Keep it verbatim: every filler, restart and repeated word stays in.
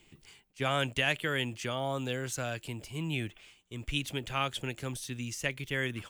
John Decker and John, there's uh, continued impeachment talks when it comes to the Secretary of the